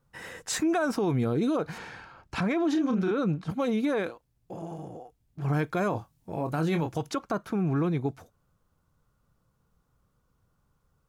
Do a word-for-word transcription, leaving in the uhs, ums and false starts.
층간소음이요. 이거 당해보신 분들은 정말 이게 어, 뭐랄까요? 어, 나중에 뭐 법적 다툼은 물론이고